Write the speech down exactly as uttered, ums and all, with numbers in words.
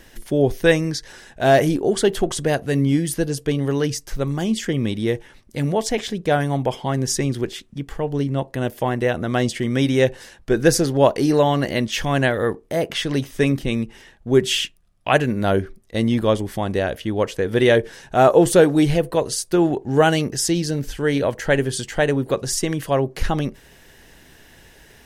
Four things. Uh, he also talks about the news that has been released to the mainstream media and what's actually going on behind the scenes, which you're probably not going to find out in the mainstream media. But this is what Elon and China are actually thinking, which I didn't know. And you guys will find out if you watch that video. Uh, also, we have got still running season three of Trader versus Trader. We've got the semi-final coming